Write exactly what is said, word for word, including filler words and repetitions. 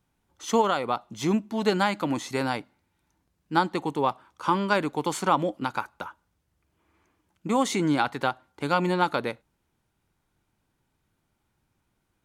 将来は順風でないかもしれないなんてことは考えることすらもなかった。両親に宛てた手紙の中で、